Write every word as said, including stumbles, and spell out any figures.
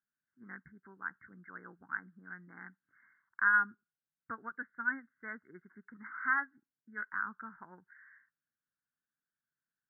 you know, people like to enjoy a wine here and there. Um, but what the science says is if you can have your alcohol